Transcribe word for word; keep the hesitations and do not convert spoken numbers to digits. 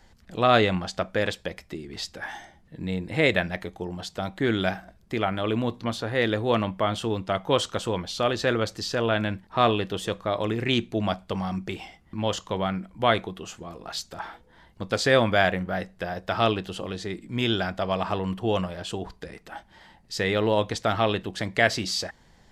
laajemmasta perspektiivistä, niin heidän näkökulmastaan kyllä tilanne oli muuttumassa heille huonompaan suuntaan, koska Suomessa oli selvästi sellainen hallitus, joka oli riippumattomampi Moskovan vaikutusvallasta. Mutta se on väärin väittää, että hallitus olisi millään tavalla halunnut huonoja suhteita. Se ei ollut oikeastaan hallituksen käsissä.